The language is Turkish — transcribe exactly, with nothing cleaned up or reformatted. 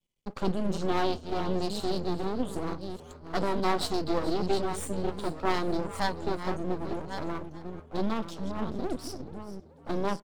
bu kadın cinayetlerinde şeyi görüyoruz ya, adamlar şey diyor ya, ben aslında toprağım diyor, kalkıyor kadını vuruyor falan. Onlar kimler biliyor musun? Onlar